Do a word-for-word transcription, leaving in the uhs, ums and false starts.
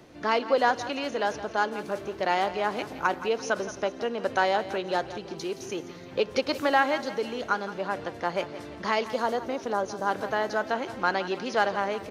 घायल को इलाज के लिए जिला अस्पताल में भर्ती कराया गया है। आरपीएफ सब इंस्पेक्टर ने बताया ट्रेन यात्री की जेब से एक टिकट मिला है जो दिल्ली आनंद विहार तक का है। घायल की हालत में फिलहाल सुधार बताया जाता है। माना यह भी जा रहा है कि